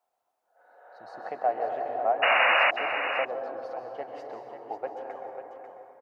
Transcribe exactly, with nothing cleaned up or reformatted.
Ce secrétariat général est situé dans la salle d'administration Callisto, au Vatican.